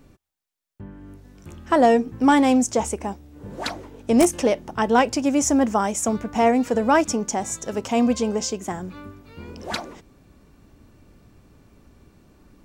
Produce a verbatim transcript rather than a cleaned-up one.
Hello, my name's Jessica. In this clip, I'd like to give you some advice on preparing for the writing test of a Cambridge English exam.